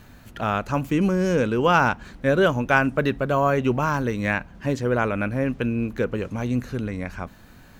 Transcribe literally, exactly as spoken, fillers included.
ทำฝีมือหรือว่าในเรื่องของการประดิษฐ์ประดอยอยู่บ้านอะไรเงี้ยให้ใช้เวลาเหล่านั้นให้เป็นเกิดประโยชน์มากยิ่งขึ้นอะไรเงี้ยครับ